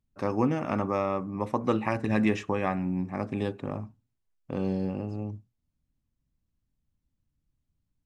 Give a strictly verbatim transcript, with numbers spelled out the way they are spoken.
كغنى انا ب- بفضل الحاجات الهاديه شويه عن الحاجات اللي هي بتبقى آه،